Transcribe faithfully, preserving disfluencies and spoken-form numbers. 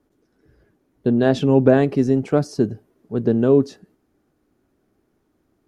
The National Bank is entrusted with the note